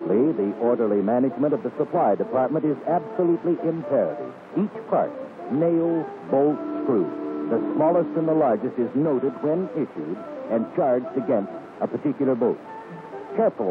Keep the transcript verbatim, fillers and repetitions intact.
The orderly management of the supply department is absolutely imperative. Each part, nail, bolt, screw, the smallest and the largest, is noted when issued and charged against a particular boat. Careful